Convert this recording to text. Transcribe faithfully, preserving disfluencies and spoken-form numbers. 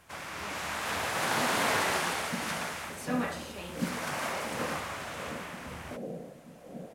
So much shame.